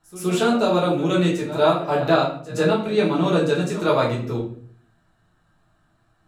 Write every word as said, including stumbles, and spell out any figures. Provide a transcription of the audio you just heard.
ಸುಶಾಂತ್ ಅವರ ಮೂರನೇ ಚಿತ್ರ ಅಡ್ಡ ಜನಪ್ರಿಯ ಮನೋರಂಜನಾ ಚಿತ್ರವಾಗಿತ್ತು.